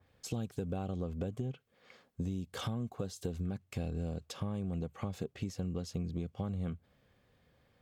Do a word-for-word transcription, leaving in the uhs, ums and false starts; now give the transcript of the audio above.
It's like the Battle of Badr, the conquest of Mecca, the time when the Prophet, peace and blessings be upon him,